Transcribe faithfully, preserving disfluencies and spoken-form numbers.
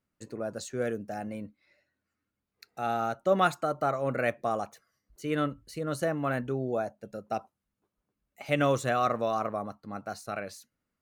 se tulee tässä hyödyntää, niin uh, Thomas Tatar, Ondrej Palat. Siinä on, siinä on semmoinen duo, että tota, he nousee arvoa arvaamattomaan tässä sarjassa.